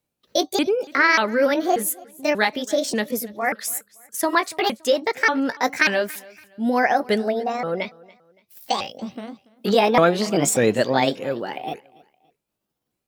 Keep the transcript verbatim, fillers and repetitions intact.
It didn't uh, ruin his the reputation of his works so much, but it did become a kind of more openly known thing. Mm-hmm. Yeah, no, I was just gonna say that, like,